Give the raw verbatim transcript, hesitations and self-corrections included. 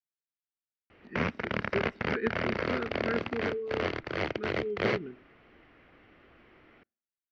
It's, it's, it's, it's a personal, uh, my little demon.